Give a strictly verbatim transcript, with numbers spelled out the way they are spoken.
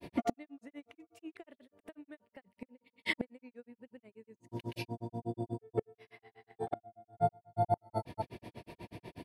तूने मुझे एक ठीक कर रहा था, मैं काट के मैंने वीडियो भी बनाई है उसकी।